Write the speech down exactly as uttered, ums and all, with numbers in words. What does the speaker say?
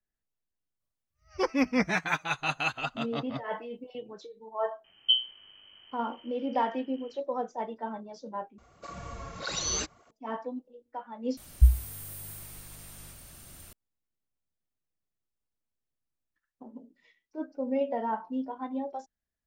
मेरी दादी भी मुझे बहुत हाँ, मेरी दादी भी मुझे बहुत सारी कहानियाँ सुनाती। क्या तुम एक कहानी तो तुम्हें डरावनी कहानियाँ पसंद